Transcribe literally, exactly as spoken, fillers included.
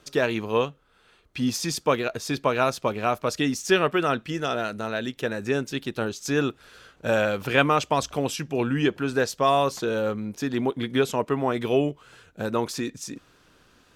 ce qui arrivera. Puis si c'est pas, gra- si c'est pas grave, c'est pas grave. Parce qu'il se tire un peu dans le pied dans la, dans la Ligue canadienne, tu sais, qui est un style euh, vraiment, je pense, conçu pour lui. Il y a plus d'espace. Euh, tu sais, les, les gars sont un peu moins gros. Euh, donc, c'est, c'est...